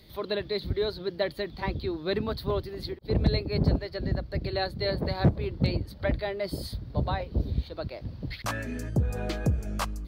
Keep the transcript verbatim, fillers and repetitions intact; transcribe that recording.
for the latest videos. With that said, thank you very much for watching this video. फिर मिलेंगे चलते चलते, तब तक के लिए हंसते हंसते happy day, spread kindness, bye bye, Shaba के।